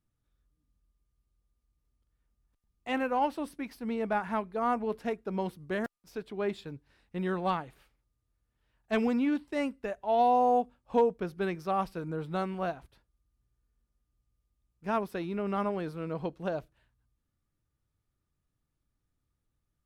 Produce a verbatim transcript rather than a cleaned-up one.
And it also speaks to me about how God will take the most barren situation in your life. And when you think that all hope has been exhausted and there's none left, God will say, you know, not only is there no hope left,